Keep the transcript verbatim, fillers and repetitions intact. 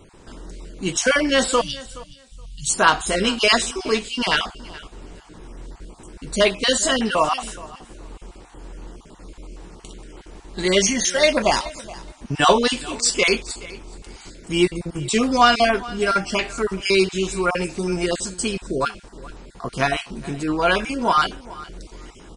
You turn this off. It stops any gas from leaking out. You take this end off. There's your Schrader valve. No leak escapes. If you do want to, you know, check for gauges or anything, there's a T-port. Okay? You can do whatever you want.